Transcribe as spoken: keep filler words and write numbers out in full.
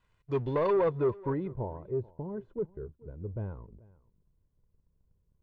The blow of the free paw is far swifter than the bound.